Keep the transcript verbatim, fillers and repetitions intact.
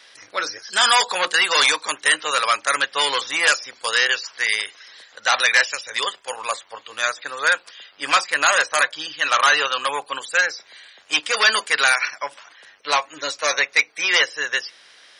Buenos días. No, no, como te digo, yo contento de levantarme todos los días y poder este darle gracias a Dios por las oportunidades que nos da y más que nada estar aquí en la radio de nuevo con ustedes. Y qué bueno que la, la nuestra detective se des,